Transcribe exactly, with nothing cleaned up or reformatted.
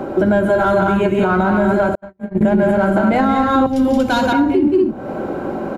नजर आती है, फलाना नजर आता है, इनका नजर आता है। मैं आप लोगों को बताती हूँ